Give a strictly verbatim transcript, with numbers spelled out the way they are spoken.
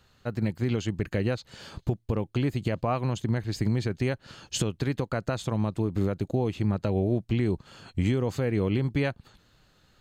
την εκδήλωση πυρκαγιάς που προκλήθηκε από άγνωστη μέχρι στιγμής αιτία στο τρίτο κατάστρωμα του επιβατικού οχηματαγωγού πλοίου Euroferry Olympia